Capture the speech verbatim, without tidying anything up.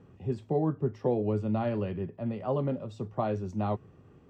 His forward patrol was annihilated, and the element of surprise is now